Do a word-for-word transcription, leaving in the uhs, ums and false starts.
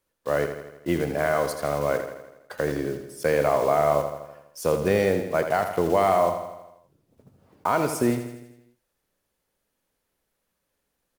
right? Even now, it's kind of like crazy to say it out loud. So then, like after a while, honestly,